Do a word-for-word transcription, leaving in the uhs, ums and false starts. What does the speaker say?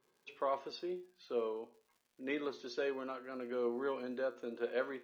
prophecy. So needless to say, we're not going to go real in depth into everything.